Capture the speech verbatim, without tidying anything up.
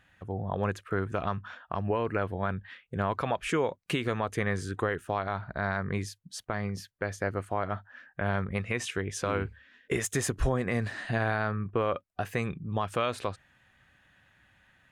level. I wanted to prove that I'm I'm world level, and you know I'll come up short. Kiko Martinez is a great fighter. Um, he's Spain's best ever fighter um, in history. So mm. it's disappointing, um, but I think my first loss